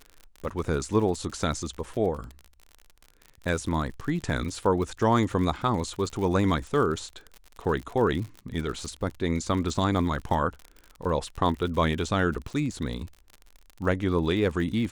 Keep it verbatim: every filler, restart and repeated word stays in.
but with as little success as before. As my pretense for withdrawing from the house was to allay my thirst, Cory Cory, either suspecting some design on my part, or else prompted by a desire to please me, regularly every evening